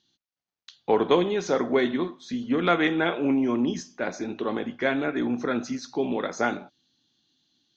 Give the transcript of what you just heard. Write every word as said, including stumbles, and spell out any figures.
Ordóñez Argüello siguió la vena unionista centroamericana de un Francisco Morazán.